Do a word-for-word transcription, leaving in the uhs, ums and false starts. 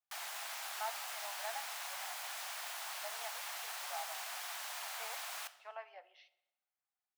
L'avi era un gran aficionat. Tenia amics qui jugava. De fet, jo l'havia vist.